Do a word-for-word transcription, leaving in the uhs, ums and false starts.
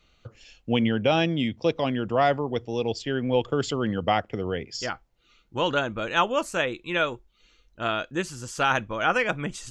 When you're done, you click on your driver with the little steering wheel cursor, and you're back to the race. Yeah. Well done, bud. I will say, you know, uh, this is a sidebar. I think I've mentioned